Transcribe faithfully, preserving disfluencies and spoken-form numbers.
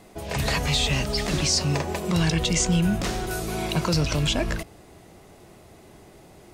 Chápeš, že by som bola radšej s ním? Ako s Otom však?